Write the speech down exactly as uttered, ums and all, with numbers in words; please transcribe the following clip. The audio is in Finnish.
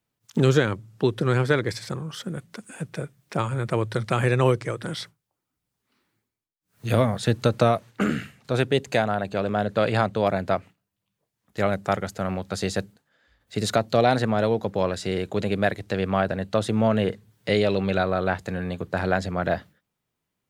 No sehän Putin on ihan selkeästi sanonut sen, että, että tämä on hänen tavoitteensa, tämä on heidän oikeutensa. Joo, sitten tota, tosi pitkään ainakin oli, mä en nyt ole ihan tuoreinta tilannetta tarkastanut, mutta siis, että sit jos katsoo länsimaiden ulkopuolisia kuitenkin merkittäviä maita, niin tosi moni ei ollut millään lailla lähtenyt niin kuin tähän länsimaiden